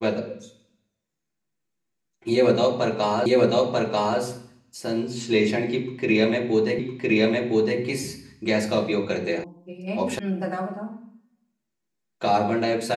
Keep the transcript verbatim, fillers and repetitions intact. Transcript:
ये बताओ प्रकाश ये बताओ प्रकाश संश्लेषण की क्रिया में पौधे क्रिया में पौधे किस गैस का उपयोग करते हैं? ओके, ऑप्शन बताओ बताओ। Carbon dioxide,